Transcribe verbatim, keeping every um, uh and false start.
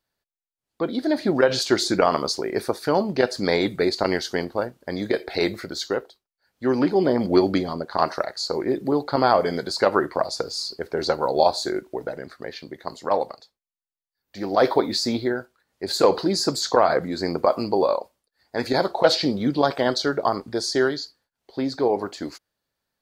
But even if you register pseudonymously, if a film gets made based on your screenplay and you get paid for the script, your legal name will be on the contract, so it will come out in the discovery process if there's ever a lawsuit where that information becomes relevant. Do you like what you see here? If so, please subscribe using the button below. And if you have a question you'd like answered on this series, please go over to